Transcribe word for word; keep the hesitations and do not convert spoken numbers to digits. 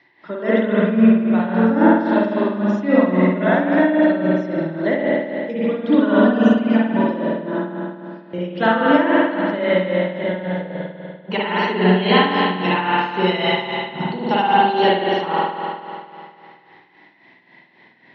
Collegio di Padova, trasformazione ebraica tradizionale e cultura umanistica moderna. E Claudia, a te. Grazie Daniela, grazie a tutta la famiglia del Sal.